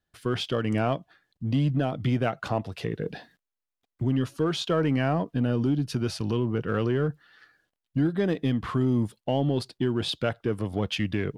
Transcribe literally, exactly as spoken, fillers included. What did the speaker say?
first starting out need not be that complicated. When you're first starting out, and I alluded to this a little bit earlier, you're going to improve almost irrespective of what you do.